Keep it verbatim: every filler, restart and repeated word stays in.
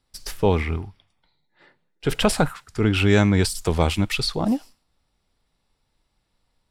stworzył. Czy w czasach, w których żyjemy, jest to ważne przesłanie?